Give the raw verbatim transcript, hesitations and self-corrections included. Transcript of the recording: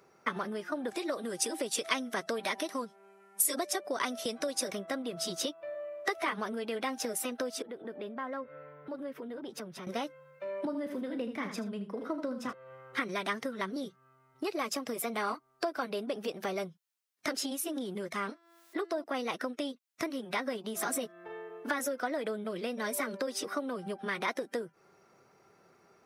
À, mọi người không được tiết lộ nửa chữ về chuyện anh và tôi đã kết hôn. Sự bất chấp của anh khiến tôi trở thành tâm điểm chỉ trích. Tất cả mọi người đều đang chờ xem tôi chịu đựng được đến bao lâu. Một người phụ nữ bị chồng chán ghét, một người phụ nữ đến cả chồng mình cũng không tôn trọng, hẳn là đáng thương lắm nhỉ. Nhất là trong thời gian đó, tôi còn đến bệnh viện vài lần, thậm chí xin nghỉ nửa tháng. Lúc tôi quay lại công ty, thân hình đã gầy đi rõ rệt. Và rồi có lời đồn nổi lên nói rằng tôi chịu không nổi nhục mà đã tự tử.